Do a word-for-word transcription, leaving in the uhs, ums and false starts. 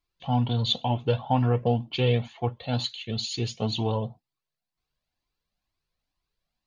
Correspondence of the Honourable J. Fortescue ceased as well.